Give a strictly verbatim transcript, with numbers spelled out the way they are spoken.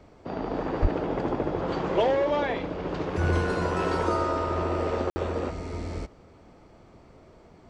Lower away.